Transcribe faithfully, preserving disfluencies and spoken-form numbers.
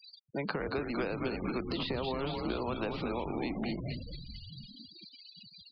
When character development we could teach Singaporeans to be more definitely what would it be?